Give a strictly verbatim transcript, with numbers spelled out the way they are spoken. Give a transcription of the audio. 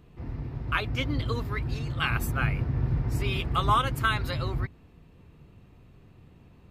I didn't overeat last night. See, a lot of times I overeat.